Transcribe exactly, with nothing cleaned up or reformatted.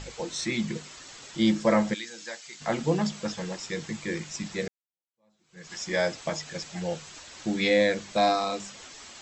de bolsillo y fueran felices, ya que algunas personas sienten que si tienen todas sus necesidades básicas como cubiertas,